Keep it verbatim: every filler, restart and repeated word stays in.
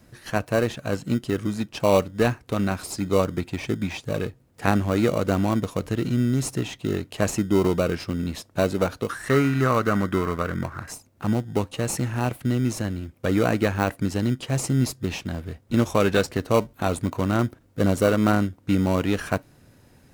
خطرش از این که روزی چهارده تا نخ سیگار بکشه بیشتره. تنهایی آدمان به خاطر این نیستش که کسی دور و برشون نیست. بعضی وقتا خیلی آدم و دور و بر ما هست، اما با کسی حرف نمیزنیم و یا اگه حرف میزنیم کسی نیست بشنوه. اینو خارج از کتاب عرض میکنم. به نظر من بیماری خط